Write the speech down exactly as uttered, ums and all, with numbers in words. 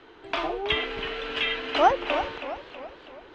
What? What? What?